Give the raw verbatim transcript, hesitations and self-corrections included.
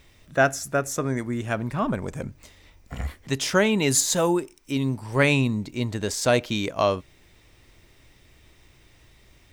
That's that's something that we have in common with him. The train is so ingrained into the psyche of